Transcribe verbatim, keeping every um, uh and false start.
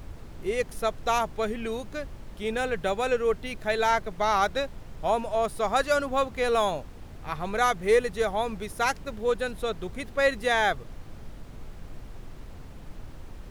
एक सप्ताह पहिलुक कीनल डबल रोटी खयलाक बाद हम असहज अनुभव केलहुँ आ हमरा भेल जे हम विषाक्त भोजनसँ दुखित पड़ि जायब।